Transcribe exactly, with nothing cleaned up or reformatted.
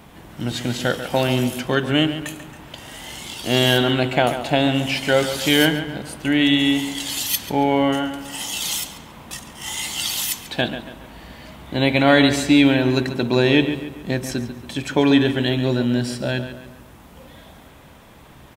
I'm just going to start pulling towards me. And I'm going to count ten strokes here. That's three, four, ten. And I can already see when I look at the blade, it's a totally different angle than this side.